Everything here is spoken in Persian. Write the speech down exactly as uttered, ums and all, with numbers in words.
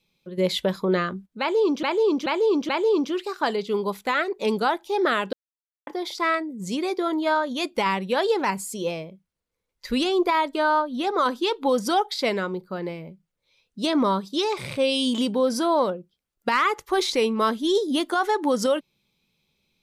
موردش بخونم. ولی اینجور ولی اینجور ولی اینجور ولی اینجور که خاله جون گفتن انگار که مردم داشتن زیر دنیا یه دریای وسیعه. توی این دریا یه ماهی بزرگ شنا میکنه. یه ماهی خیلی بزرگ. بعد پشت این ماهی یه گاو بزرگ